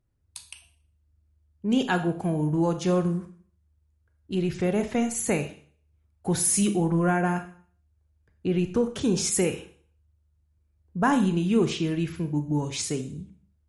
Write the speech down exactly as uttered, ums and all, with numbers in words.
Ní aago kan òru ọjọ́rú, ìrìfẹ́rẹ́fẹ́ sẹ̀, kò sí òru rárá, ìrì tó kì í sẹ̀. Báyìí ni yóò ṣe rí fún gbogbo ọ̀sẹ̀ yìí.